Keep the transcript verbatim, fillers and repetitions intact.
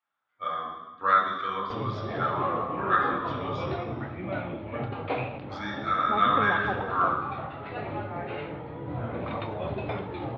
Um, Bradley Phillips was, you know, uh, a reference was was he uh, nominated for?